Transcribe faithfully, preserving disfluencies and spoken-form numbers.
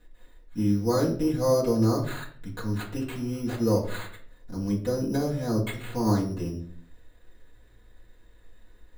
You won't be hard on us because Dicky is lost and we don't know how to find him.